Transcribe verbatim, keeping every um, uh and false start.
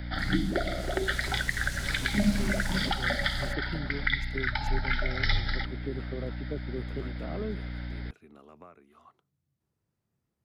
Rinnalla varjoon.